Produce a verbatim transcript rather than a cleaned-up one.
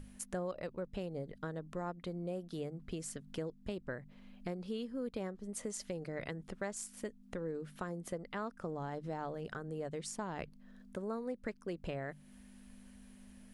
though it were painted on a Brobdingnagian piece of gilt paper, and he who dampens his finger and thrusts it through finds an alkali valley on the other side. The lonely prickly pear